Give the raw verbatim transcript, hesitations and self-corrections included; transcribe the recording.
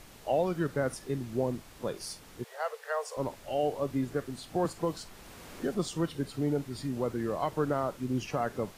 all of your bets in one place. If you have accounts on all of these different sports books, you have to switch between them to see whether you're up or not. You lose track of